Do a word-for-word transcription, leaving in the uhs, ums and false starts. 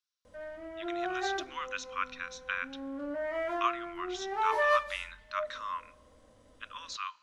You can listen to more of this podcast at audiomorphs dot podbean dot com. And also,